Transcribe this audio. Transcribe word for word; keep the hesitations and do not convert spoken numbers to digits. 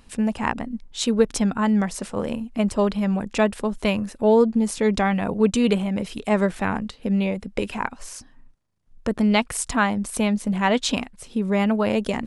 from the cabin. She whipped him unmercifully and told him what dreadful things old Mister Darno would do to him if he ever found him near the big house. But the next time Samson had a chance, he ran away again